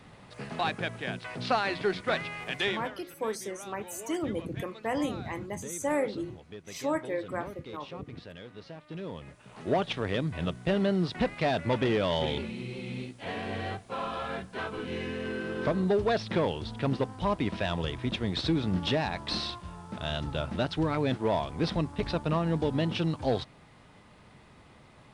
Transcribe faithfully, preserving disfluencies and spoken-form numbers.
Five Pepcats, sized or stretch, and Dave... Market forces might still make a compelling and necessarily shorter graphic novel. Shopping Center this afternoon. Watch for him in the Penman's Pepcat Mobile. P F R W. From the West Coast comes the Poppy Family featuring Susan Jacks. And uh, that's where I went wrong. This one picks up an honorable mention also.